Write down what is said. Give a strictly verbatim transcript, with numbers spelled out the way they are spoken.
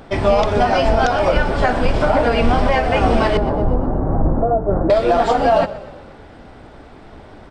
Lo mismo, no había muchas veces que lo vimos verde y